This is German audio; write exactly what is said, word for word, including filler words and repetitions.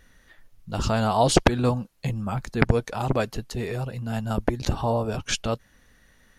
Nach einer Ausbildung in Magdeburg arbeitete er in einer Bildhauerwerkstatt.